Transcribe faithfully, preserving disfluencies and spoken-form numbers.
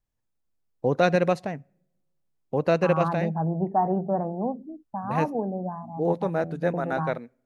होता है तेरे पास टाइम? होता है तेरे पास हाँ टाइम? देख, अभी भी कर ही तो रही हूँ, क्या बहस? बोले जा रहा है, वो तो पता मैं नहीं तुझे तुझे मना कर, काम।